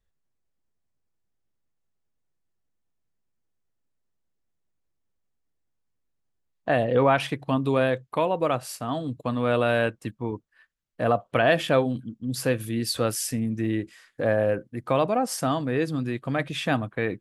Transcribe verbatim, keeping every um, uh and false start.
É, eu acho que quando é colaboração, quando ela é tipo ela presta um, um serviço assim de, eh, de colaboração mesmo, de como é que chama? Que,